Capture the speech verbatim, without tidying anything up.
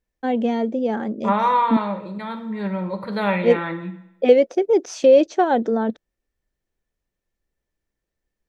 geldi yani. Aa, inanmıyorum o kadar E- yani. evet evet, şeye çağırdılar.